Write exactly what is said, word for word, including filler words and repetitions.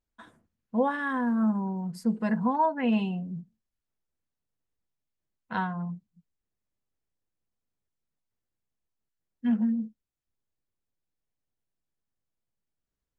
¡Wow! Súper joven. Ah, ujú.